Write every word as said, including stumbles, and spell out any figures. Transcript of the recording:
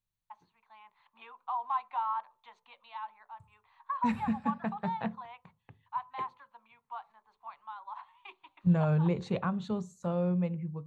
As we can. Mute. Oh my god. Just get me out of here. Unmute. I hope you have a wonderful day. Click. I've mastered the mute button at this point in my life. No, literally, I'm sure so many people